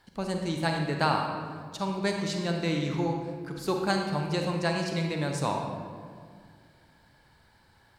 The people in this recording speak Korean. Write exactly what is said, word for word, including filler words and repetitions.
십 퍼센트 이상인데다 천구백구십 년대 이후 급속한 경제 성장이 진행되면서